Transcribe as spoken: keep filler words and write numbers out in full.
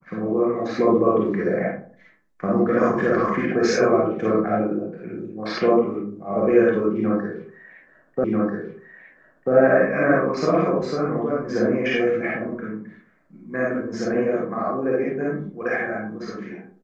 في موضوع المواصلات برضه كده يعني. فممكن آخد فيها تخفيض كويس أوي على التر- على المواصلات والعربية تودينا وكده. فأنا بصراحة بصراحة موضوع الميزانية شايف إن إحنا ممكن نعمل ميزانية معقولة جدا وإحنا هنوصل فيها.